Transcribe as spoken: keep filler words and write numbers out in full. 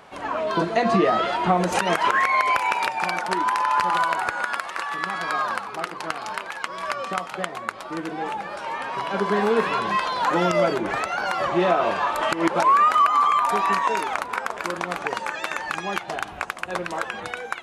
From M T A C, Thomas Sampson. Concrete, Kevin Austin. From Napavine, Michael Brown. From South Bend, David Morton. From Evergreen Lutheran, Roland Reddy. From Yale, Joey Bennett. Christian Faith, Jordan Wentworth. From White Path, Evan Martin.